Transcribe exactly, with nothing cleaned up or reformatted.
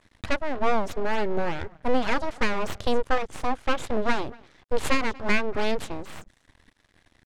cover walls more and more, and the elderflowers came forth so fresh and white, and shot up long branches.